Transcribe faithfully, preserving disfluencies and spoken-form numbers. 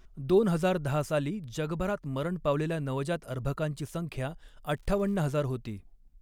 दोन हजार दहा साली जगभरात मरण पावलेल्या नवजात अर्भकांची संख्या अठ्ठावन्न हजार होती.